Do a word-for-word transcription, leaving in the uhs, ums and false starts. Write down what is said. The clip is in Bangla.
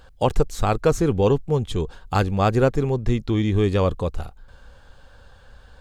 অর্থাৎ সার্কাসের বরফমঞ্চ আজ মাঝরাতের মধ্যেই তৈরি হয়ে যাওয়ার কথা